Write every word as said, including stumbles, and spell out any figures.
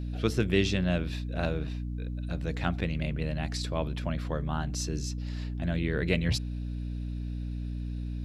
what's the vision of of of the company? Maybe the next twelve to twenty-four months is. I know you're again you're.